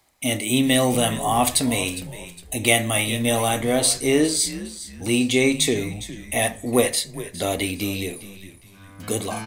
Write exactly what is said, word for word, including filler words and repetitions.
and email them off to me. Again, my email address is lee j two at wit dot e d u. Good luck.